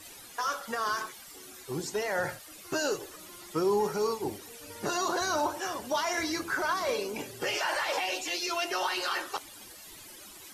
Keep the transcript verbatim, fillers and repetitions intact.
Knock, knock. Who's there? Boo. Boo-hoo. Boo-hoo! Why are you crying? Because I hate you, you annoying unf-